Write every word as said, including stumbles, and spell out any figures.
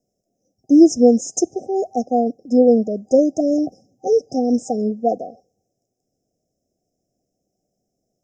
These winds typically occur during the daytime and calm sunny weather.